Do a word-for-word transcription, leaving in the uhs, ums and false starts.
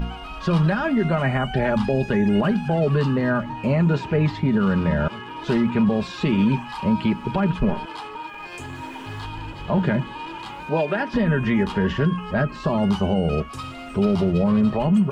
So now you're going to have to have both a light bulb in there and a space heater in there so you can both see and keep the pipes warm. Okay, well that's energy efficient. That solves the whole global warming problem.